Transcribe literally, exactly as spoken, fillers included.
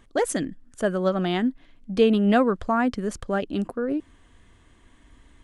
"Listen," said the little man, deigning no reply to this polite inquiry.